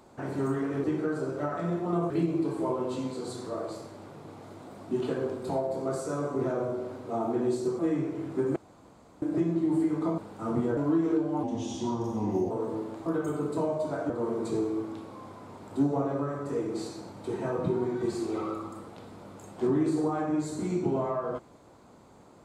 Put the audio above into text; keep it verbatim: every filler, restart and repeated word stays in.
If you really think there's anyone of being to follow Jesus Christ, you can talk to myself. We have uh, Minister Play. The think you feel comfortable, and we really want to serve the Lord. For them to talk to that, you're going to do whatever it takes to help you with this work. The reason why these people are